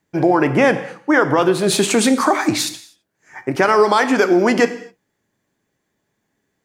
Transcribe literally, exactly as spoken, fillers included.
born again, we are brothers and sisters in Christ. And can I remind you that when we get